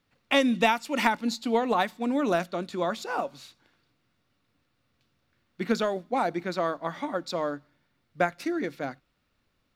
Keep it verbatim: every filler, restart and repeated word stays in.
And that's what happens to our life when we're left unto ourselves. Because our, why? Because our, our hearts are bacteria factories.